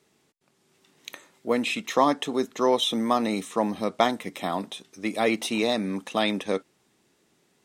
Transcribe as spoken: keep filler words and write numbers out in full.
When she tried to withdraw some money from her bank account, the A T M claimed her